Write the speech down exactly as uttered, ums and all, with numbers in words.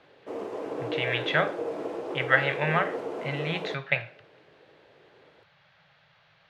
Jimmy Cho, Ibrahim Umar, and Lee Tzu-Ping.